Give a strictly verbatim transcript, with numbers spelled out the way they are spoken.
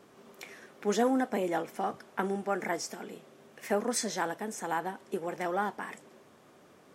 Poseu una paella al foc amb un bon raig d'oli, feu rossejar la cansalada i guardeu-la a part.